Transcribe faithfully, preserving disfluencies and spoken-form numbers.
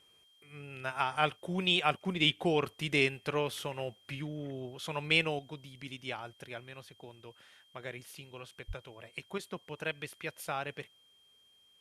mh, a- alcuni, alcuni dei corti dentro sono più, sono meno godibili di altri, almeno secondo magari il singolo spettatore. E questo potrebbe spiazzare